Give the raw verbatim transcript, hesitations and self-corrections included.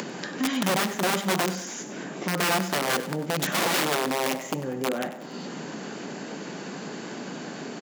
You must watch all those all those uh, movie drama when you're relaxing already, right?